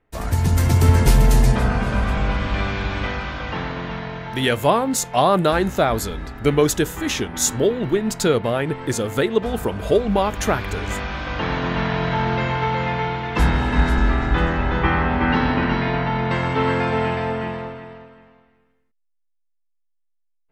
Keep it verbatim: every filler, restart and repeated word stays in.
The Avance R nine thousand, the most efficient small wind turbine, is available from Hallmark Tractors.